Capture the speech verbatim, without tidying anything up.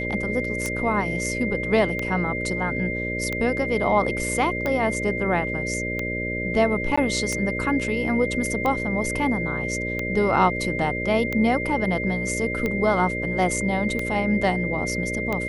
and the little squires, who but rarely come up to London, spoke of it all exactly as did the Rattlers. There were parishes in the country in which Mister Boffin was canonized, though up to that date no cabinet minister could well have been less known to fame than was Mister Boffin.